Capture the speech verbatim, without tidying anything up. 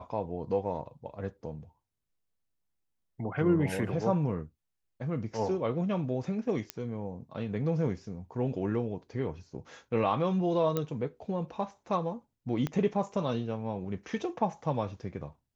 아까 뭐 너가 말했던 뭐 뭐 해물 믹스 그런 이런 거? 해산물, 해물 믹스 어. 말고 그냥 뭐 생새우 있으면, 아니 냉동새우 있으면 그런 거 올려 먹어도 되게 맛있어. 라면보다는 좀 매콤한 파스타 맛? 뭐 이태리 파스타는 아니지만 우리 퓨전 파스타 맛이 되게 나.